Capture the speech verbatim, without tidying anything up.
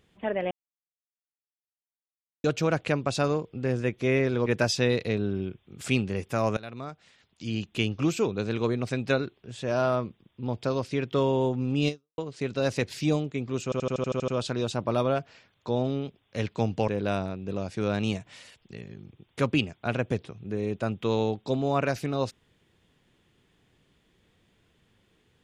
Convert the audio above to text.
tardes. Ocho horas que han pasado desde que el decretase el fin del estado de alarma y que incluso desde el gobierno central se ha mostrado cierto miedo, cierta decepción, que incluso ha salido esa palabra, con el comportamiento de la, de la ciudadanía. Eh, ¿Qué opina al respecto de tanto cómo ha reaccionado